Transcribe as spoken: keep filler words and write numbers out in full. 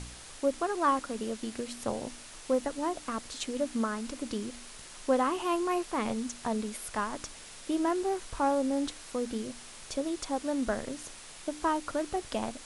With what alacrity of eager soul, with what aptitude of mind to the deed, would I hang my friend, Undy Scott, the Member of Parliament for the Tillytudlem burghs, if I could but get